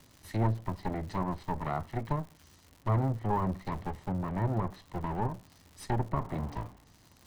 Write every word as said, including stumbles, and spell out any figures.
sia especialitzada sobre Àfrica, van influenciar profundament l'explorador Sirpa Pinto.